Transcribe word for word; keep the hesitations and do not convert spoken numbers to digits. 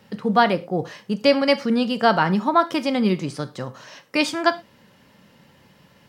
도발했고 이 때문에 분위기가 많이 험악해지는 일도 있었죠. 꽤 심각